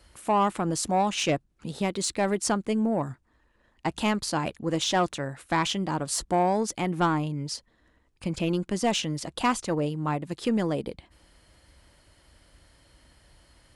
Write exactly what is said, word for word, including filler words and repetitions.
far from the small ship, he had discovered something more. A campsite with a shelter fashioned out of spalls and vines, containing possessions a castaway might have accumulated.